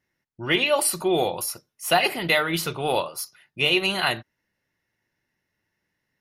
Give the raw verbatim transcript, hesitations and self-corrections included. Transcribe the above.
Real schools, secondary schools, giving a